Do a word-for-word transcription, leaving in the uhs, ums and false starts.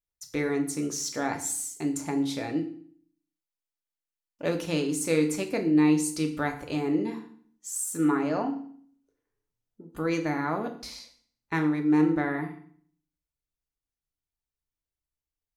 experiencing stress and tension. Okay, so take a nice deep breath in, smile, breathe out, and remember